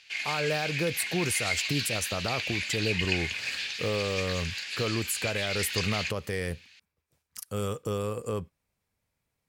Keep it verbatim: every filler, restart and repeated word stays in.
Aleargă-ți cursa, știți asta, da? Cu celebrul uh, căluț care a răsturnat toate uh, uh, uh,